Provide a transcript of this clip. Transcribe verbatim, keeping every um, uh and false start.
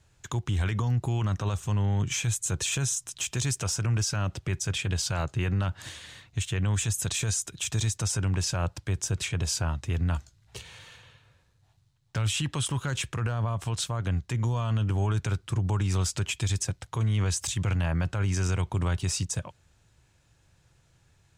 koupí heligonku na telefonu šest set šest čtyři sedmdesát pět set šedesát jedna. Ještě jednou šest set šest čtyři sedmdesát pět set šedesát jedna. Další posluchač prodává Volkswagen Tiguan dva litr turbodiesel sto čtyřicet koní ve stříbrné metalíze z roku dva tisíce